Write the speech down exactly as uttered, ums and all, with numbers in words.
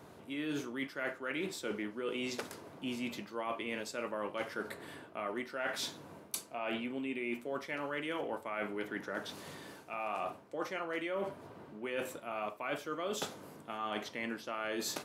is retract ready, so it'd be real easy easy to drop in a set of our electric uh, retracts. Uh, you will need a four channel radio or five with retracts. Uh, four channel radio with uh, five servos, uh, like standard size